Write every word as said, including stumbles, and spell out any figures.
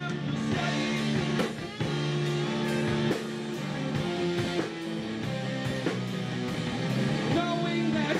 Knowing that